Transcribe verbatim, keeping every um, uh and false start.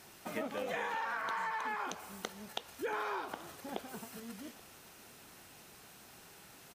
Get the... Yeah! Yeah!